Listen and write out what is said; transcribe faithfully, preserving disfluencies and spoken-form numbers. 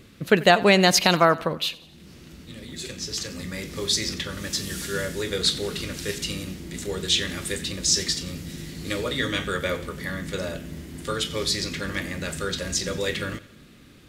put it that way, and that's kind of our approach. You know, you've consistently made postseason tournaments in your career. I believe it was fourteen of fifteen before this year, now fifteen of sixteen. You know, what do you remember about preparing for that first postseason tournament and that first N C double A tournament?